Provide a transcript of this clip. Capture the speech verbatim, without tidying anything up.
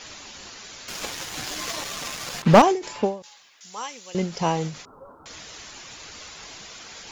Violet four, My Valentine.